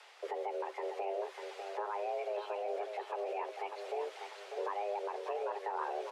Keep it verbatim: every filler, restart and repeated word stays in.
Tandem mercantil, treballer i dirigent d'indústria familiar tèxtil, Marella Martí i Marc Cabal.